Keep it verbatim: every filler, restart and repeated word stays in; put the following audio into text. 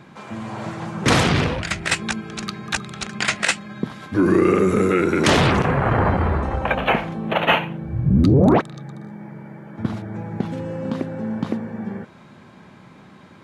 Bruh.